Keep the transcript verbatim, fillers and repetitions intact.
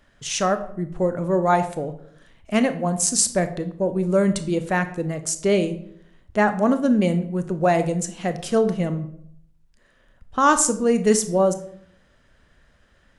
sharp report of a rifle, and at once suspected, what we learned to be a fact the next day, that one of the men with the wagons had killed him. Possibly this was